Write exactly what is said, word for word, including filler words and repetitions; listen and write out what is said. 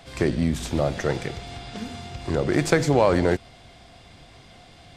get used to not drinking. You know, but it takes a while, you know.